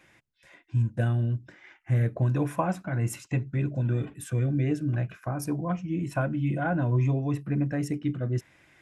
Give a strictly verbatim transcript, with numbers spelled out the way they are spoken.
Então, é, quando eu faço, cara, esses temperos, quando eu- sou eu mesmo, né, que faço, eu gosto de, sabe, de, ah, não, hoje eu vou experimentar isso aqui para ver